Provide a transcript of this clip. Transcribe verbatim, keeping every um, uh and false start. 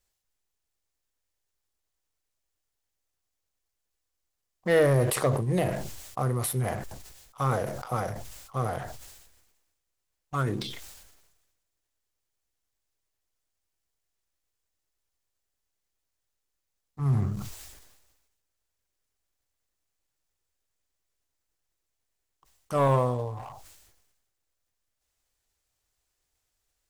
ええ、近くにね、ありますね。はい、はい、はい、はい。うん。ああ、